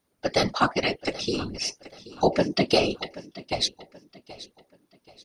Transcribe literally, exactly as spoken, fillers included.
but then pocketed the keys, opened the gate, opened the gate, opened the gate, opened the gate.